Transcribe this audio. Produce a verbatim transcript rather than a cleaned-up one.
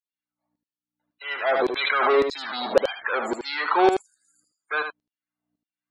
And as we make our way to the back of the vehicle,